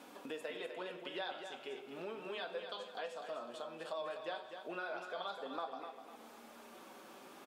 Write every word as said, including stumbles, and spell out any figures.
desde ahí le pueden pillar, así que muy muy atentos a esa zona. Nos han dejado ver ya una de las cámaras del mapa.